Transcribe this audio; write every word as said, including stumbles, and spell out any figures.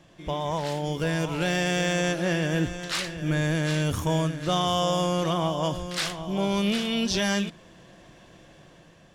باغ علم خدا را منجل